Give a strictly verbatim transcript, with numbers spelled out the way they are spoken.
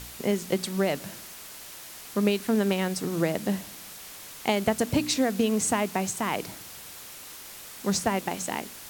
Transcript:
is its rib. We're made from the man's rib. And that's a picture of being side by side. We're side by side.